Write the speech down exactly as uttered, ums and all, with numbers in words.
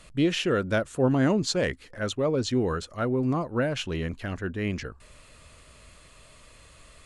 Be assured that for my own sake, as well as yours, I will not rashly encounter danger.